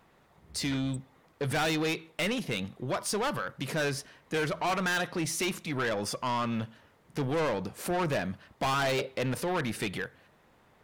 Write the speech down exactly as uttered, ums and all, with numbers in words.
to evaluate anything whatsoever, because there's automatically safety rails on the world for them by an authority figure.